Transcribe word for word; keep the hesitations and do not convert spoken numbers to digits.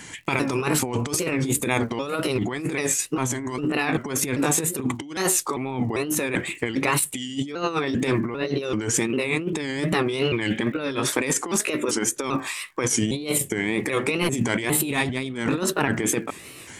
para tomar fotos y registrar todo lo que encuentres. Vas a encontrar pues ciertas estructuras como pueden ser el castillo, el templo del dios descendente, también el templo de los frescos, que pues esto, pues sí, este, creo que necesitarías ir allá y verlos para que sepas